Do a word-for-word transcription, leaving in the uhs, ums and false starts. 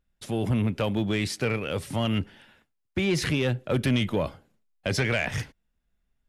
Volgende met Thabo Bester van P S G Outeniqua. Is ek reg?